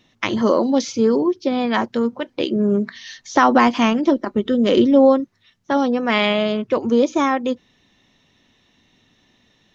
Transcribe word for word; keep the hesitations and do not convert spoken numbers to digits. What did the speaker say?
ảnh hưởng một xíu, cho nên là tôi quyết định sau ba tháng thực tập thì tôi nghỉ luôn. Xong rồi nhưng mà trộm vía sao đi